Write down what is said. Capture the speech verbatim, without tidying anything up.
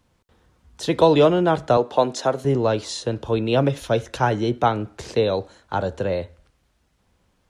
Trigolion yn ardal Pontarddulais yn poeni am effaith cau eu banc lleol ar y dref.